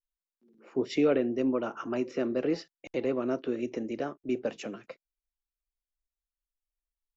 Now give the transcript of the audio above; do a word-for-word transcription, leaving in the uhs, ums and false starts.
Fusioaren denbora amaitzean berriz ere banatu egiten dira bi pertsonak.